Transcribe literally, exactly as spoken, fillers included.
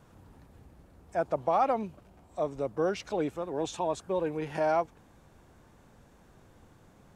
At the bottom of the Burj Khalifa, the world's tallest building, we have